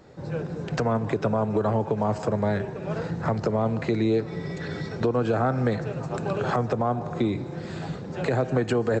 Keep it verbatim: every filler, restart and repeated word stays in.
तमाम के तमाम गुनाहों को माफ़ फरमाए। हम तमाम के लिए दोनों जहान में हम तमाम की के हक़ में जो